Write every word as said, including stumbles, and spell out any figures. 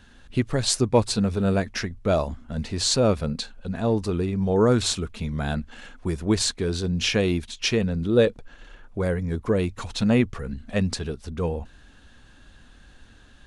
He pressed the button of an electric bell, and his servant, an elderly, morose-looking man, with whiskers and shaved chin and lip, wearing a grey cotton apron, entered at the door.